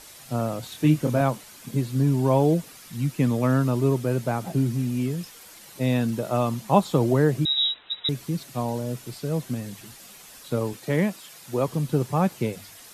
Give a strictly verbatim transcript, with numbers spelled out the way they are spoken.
uh, speak about his new role, you can learn a little bit about who he is, and um, also where he takes his call as the sales manager. So, Terrence, welcome to the podcast.